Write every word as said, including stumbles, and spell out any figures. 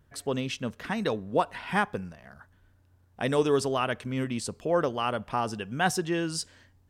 explanation of kind of what happened there. I know there was a lot of community support, a lot of positive messages,